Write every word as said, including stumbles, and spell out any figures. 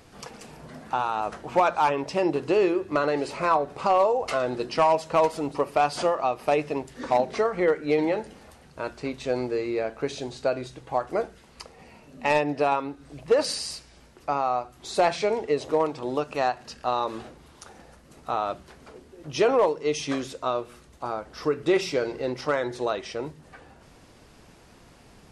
Uh, what I intend to do, my name is Hal Poe. I'm the Charles Colson Professor of Faith and Culture here at Union. I teach in the uh, Christian Studies Department. And um, this uh, session is going to look at um, uh, general issues of uh, tradition in translation.